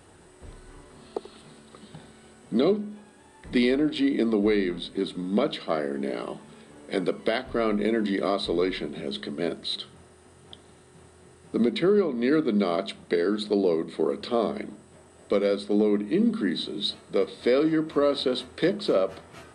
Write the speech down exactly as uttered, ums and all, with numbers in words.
Note the energy in the waves is much higher now, and the background energy oscillation has commenced. The material near the notch bears the load for a time, but as the load increases, the failure process picks up